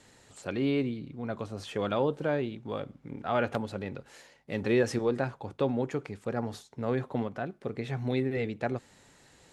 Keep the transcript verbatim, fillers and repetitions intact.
salir y una cosa se llevó a la otra y bueno, ahora estamos saliendo. Entre idas y vueltas costó mucho que fuéramos novios como tal, porque ella es muy de evitar los